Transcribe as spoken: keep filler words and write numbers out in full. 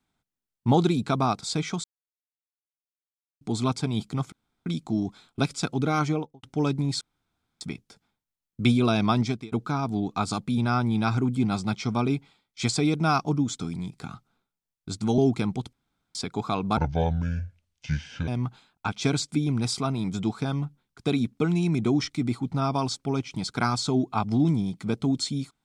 Modrý kabát se šos pozlacených knoflíků lehce odrážel odpolední svit. Bílé manžety rukávů a zapínání na hrudi naznačovaly, že se jedná o důstojníka. S dvouloukem pod se kochal barvami, tichem a čerstvým neslaným vzduchem, který plnými doušky vychutnával společně s krásou a vůní kvetoucích